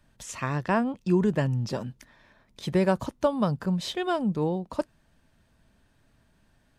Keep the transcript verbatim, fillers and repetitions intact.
사 강 요르단전. 기대가 컸던 만큼 실망도 컸